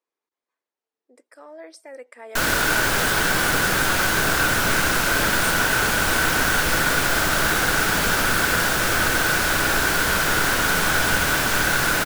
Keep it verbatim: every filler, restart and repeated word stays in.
The colors that the kayak